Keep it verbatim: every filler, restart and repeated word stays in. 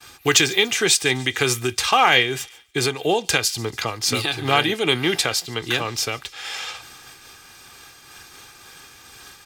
which is interesting because the tithe is an Old Testament concept, yeah, not right. even a New Testament yep. concept.